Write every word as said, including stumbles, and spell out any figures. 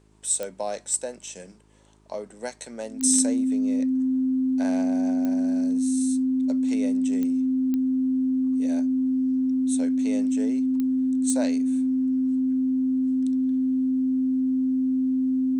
so by extension I would recommend saving it as a P N G. Yeah, so P N G, save.